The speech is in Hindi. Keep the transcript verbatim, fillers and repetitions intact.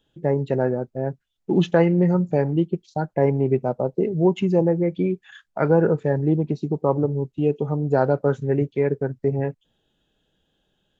टाइम चला जाता है। तो उस टाइम में हम फैमिली के साथ टाइम नहीं बिता पाते। वो चीज़ अलग है कि अगर फैमिली में किसी को प्रॉब्लम होती है तो हम ज़्यादा पर्सनली केयर करते हैं।